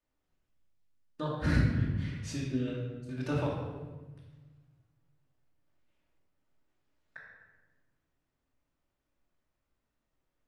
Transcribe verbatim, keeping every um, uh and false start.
Non, c'est une, une métaphore.